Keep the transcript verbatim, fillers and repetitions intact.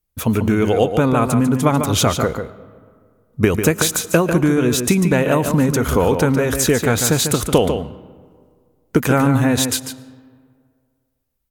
van de deuren op en laat hem in het water zakken. Beeldtekst: elke deur is tien bij elf meter groot en weegt circa zestig ton. De kraan hijst